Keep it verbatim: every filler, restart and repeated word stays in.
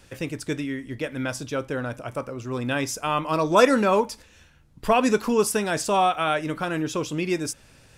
I think it's good that you're, you're getting the message out there, and I, th I thought that was really nice. Um, on a lighter note, probably the coolest thing I saw, uh, you know, kind of on your social media, this